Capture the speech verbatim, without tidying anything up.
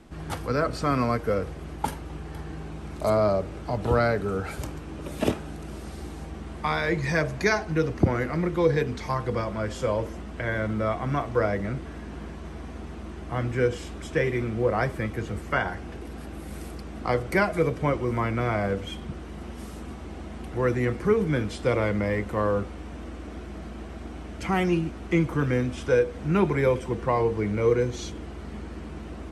Without sounding like a uh, a bragger, I have gotten to the point, I'm gonna go ahead and talk about myself, and uh, I'm not bragging. I'm just stating what I think is a fact. I've gotten to the point with my knives where the improvements that I make are tiny increments that nobody else would probably notice.